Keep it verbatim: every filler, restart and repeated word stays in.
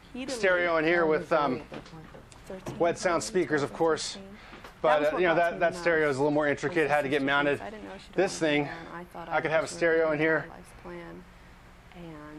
stereo in here with um, Wet Sound speakers, of course. But uh, you know, that, that stereo is a little more intricate, had to get mounted. This thing, I could have a stereo in here